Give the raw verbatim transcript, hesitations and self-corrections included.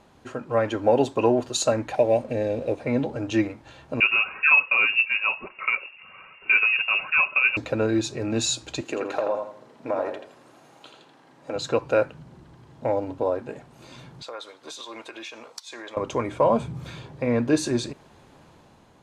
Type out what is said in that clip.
different range of models, but all with the same colour uh, of handle and jigging. And canoes in this particular colour made, and it's got that on the blade there. So as we, this is limited edition series number twenty-five, and this is